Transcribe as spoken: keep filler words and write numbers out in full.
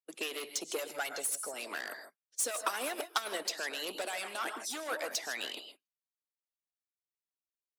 obligated to give my disclaimer. So I am an attorney, but I am not your attorney.